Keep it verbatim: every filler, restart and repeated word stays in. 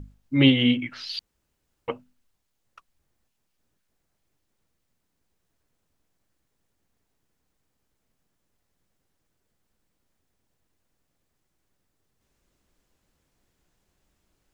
mi